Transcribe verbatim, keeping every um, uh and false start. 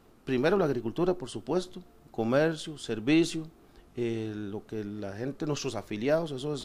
primero la agricultura, por supuesto, comercio, servicio, eh, lo que la gente, nuestros afiliados, eso es